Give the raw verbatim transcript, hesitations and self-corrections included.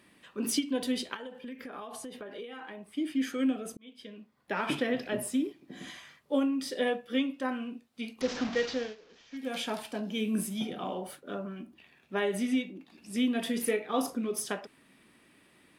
Und zieht natürlich alle Blicke auf sich, weil er ein viel, viel schöneres Mädchen darstellt als sie. Und äh, bringt dann die, die komplette Schülerschaft dann gegen sie auf, ähm, weil sie, sie sie natürlich sehr ausgenutzt hat.